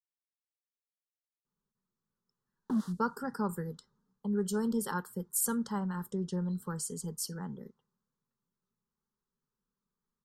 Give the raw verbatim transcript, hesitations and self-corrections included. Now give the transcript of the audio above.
Buck recovered, and rejoined his outfit some time after German forces had surrendered.